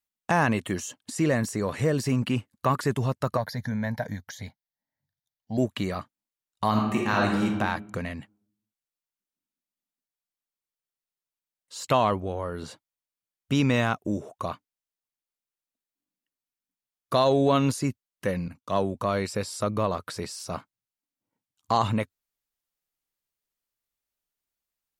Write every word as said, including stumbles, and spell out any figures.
Äänitys Silensio Helsinki kaksituhattakaksikymmentäyksi. Lukija Antti L J Pääkkönen. Star Wars. Pimeä uhka. Kauan sitten kaukaisessa galaksissa. Ahne